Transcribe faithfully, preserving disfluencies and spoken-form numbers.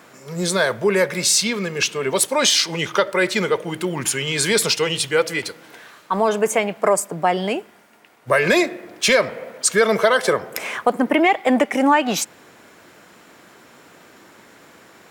не знаю, более агрессивными, что ли. Вот спросишь у них, как пройти на какую-то улицу, и неизвестно, что они тебе ответят. А может быть, они просто больны? Больны? Чем? Скверным характером? Вот, например, эндокринологически.